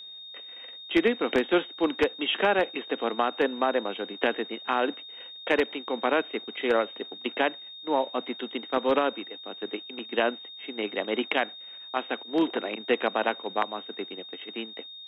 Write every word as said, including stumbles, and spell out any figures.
Cei doi profesori spun că mișcarea este formată în mare majoritate din albi, care prin comparație cu ceilalți republicani nu au atitudini favorabile față de imigranți și negri americani, asta cu mult înainte ca Barack Obama să devină președinte.